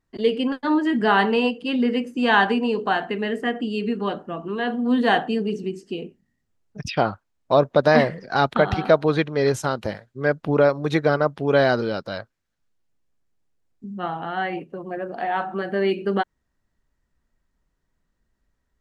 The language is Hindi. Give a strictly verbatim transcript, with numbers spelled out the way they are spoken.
लेकिन ना मुझे गाने के लिरिक्स याद ही नहीं हो पाते, मेरे साथ ये भी बहुत प्रॉब्लम है, मैं भूल जाती हूँ बीच बीच के। अच्छा। और पता है आपका ठीक हाँ। अपोजिट मेरे साथ है, मैं पूरा मुझे गाना पूरा याद हो जाता है। वाह, ये तो मतलब आप मतलब एक दो